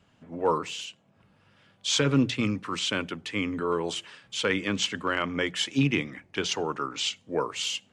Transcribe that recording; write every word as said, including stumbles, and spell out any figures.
worse. seventeen percent of teen girls say Instagram makes eating disorders worse.